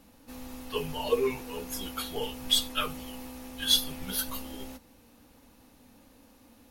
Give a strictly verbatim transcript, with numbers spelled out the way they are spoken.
The motto of the club's emblem is the mythical